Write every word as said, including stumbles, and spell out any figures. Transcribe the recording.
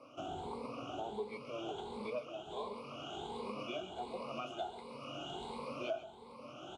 mau begitu lihat motor, kemudian kamu sama sekali. Ya.